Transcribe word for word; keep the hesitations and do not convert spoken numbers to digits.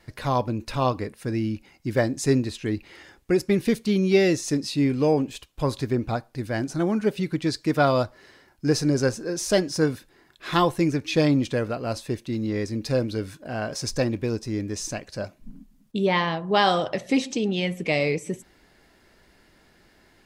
a carbon target for the events industry. But it's been fifteen years since you launched Positive Impact Events, and I wonder if you could just give our listeners a, a sense of how things have changed over that last fifteen years in terms of uh, sustainability in this sector. Yeah, well, fifteen years ago,